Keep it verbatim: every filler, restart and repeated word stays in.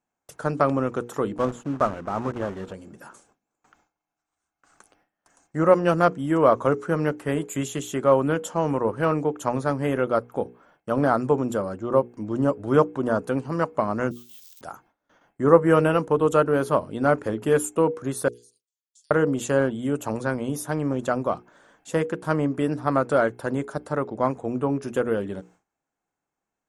디컨 방문을 끝으로 이번 순방을 마무리할 예정입니다. 유럽연합 이유와 걸프협력회의 지씨씨가 오늘 처음으로 회원국 정상회의를 갖고 영내 안보 문제와 유럽 무역 분야 등 협력 방안을 논의했습니다. 유럽위원회는 보도자료에서 이날 벨기에 수도 브뤼셀 샤를 미셸 이유 정상회의 상임의장과 셰이크 타민 빈 하마드 알타니 카타르 국왕 공동 주재로 열리는